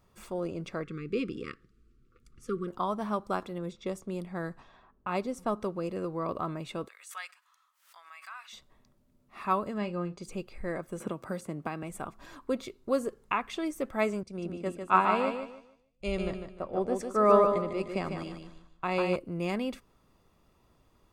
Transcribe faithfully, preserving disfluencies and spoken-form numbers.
fully in charge of my baby yet. So when all the help left and it was just me and her, I just felt the weight of the world on my shoulders. Like, oh my gosh, how am I going to take care of this little person by myself? Which was actually surprising to me because, because I am the, the oldest girl in a big family. family. I nannied